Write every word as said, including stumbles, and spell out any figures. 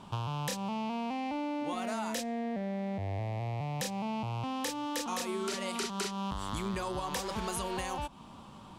What up? Are you ready? You know I'm all up in my zone now.